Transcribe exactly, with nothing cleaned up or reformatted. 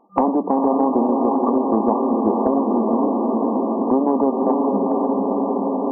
indépendamment des mesures prises des articles onze et douze, deux modèles sortis